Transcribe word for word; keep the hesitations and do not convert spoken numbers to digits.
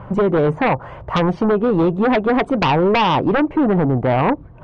문제에 대해서 당신에게 얘기하게 하지 말라 이런 표현을 했는데요.